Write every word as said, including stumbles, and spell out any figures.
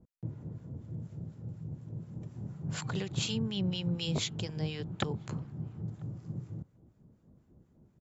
включи мимимишки на ютуб